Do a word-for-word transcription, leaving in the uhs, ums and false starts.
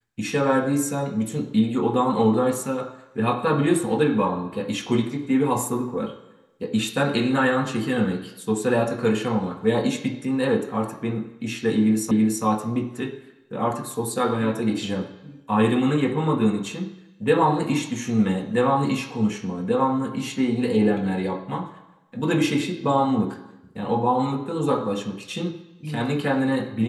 İşe verdiysen, bütün ilgi odağın oradaysa ve hatta biliyorsun o da bir bağımlılık. Ya işkoliklik diye bir hastalık var. Ya işten elini ayağını çekememek, sosyal hayata karışamamak veya iş bittiğinde evet artık benim işle ilgili, ilgili saatim bitti ve artık sosyal bir hayata geçeceğim. Ayrımını yapamadığın için devamlı iş düşünme, devamlı iş konuşma, devamlı işle ilgili eylemler yapma. Bu da bir çeşit bağımlılık. Yani o bağımlılıktan uzaklaşmak için kendi kendine